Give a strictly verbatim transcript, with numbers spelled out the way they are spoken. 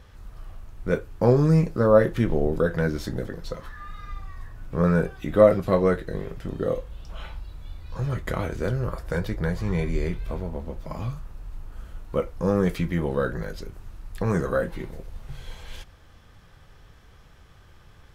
that only the right people will recognize the significance of. When the, you go out in public and people go, oh my god, is that an authentic nineteen eighty-eight, blah, blah, blah, blah, blah? But only a few people recognize it. Only the right people.